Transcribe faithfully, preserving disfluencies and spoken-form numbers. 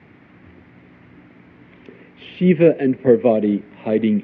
Shiva and Parvati hiding